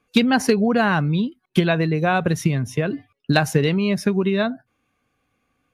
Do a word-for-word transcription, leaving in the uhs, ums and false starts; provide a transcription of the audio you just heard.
¿quién me asegura a mí que la delegada presidencial, la Seremi de Seguridad,